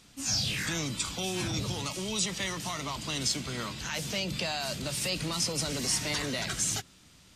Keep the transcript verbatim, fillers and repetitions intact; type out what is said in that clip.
Dude, totally cool. Now, what was your favorite part about playing a superhero? I think uh, the fake muscles under the spandex.